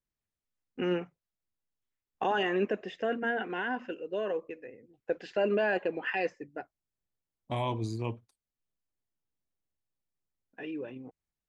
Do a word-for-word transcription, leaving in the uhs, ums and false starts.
امم. اه، يعني انت بتشتغل مع- معاها في الإدارة وكده، يعني انت بتشتغل بقى كمحاسب بقى؟ اه بالظبط. ايوه، ايوه.